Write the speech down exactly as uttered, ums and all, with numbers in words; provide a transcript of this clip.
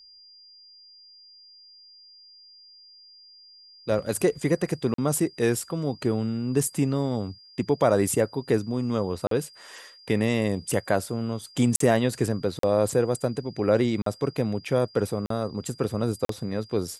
Claro, es que fíjate que Tulum así es como que un destino tipo paradisiaco que es muy nuevo, ¿sabes? Tiene, si acaso, unos quince años que se empezó a hacer bastante popular y más porque muchas personas, muchas personas de Estados Unidos pues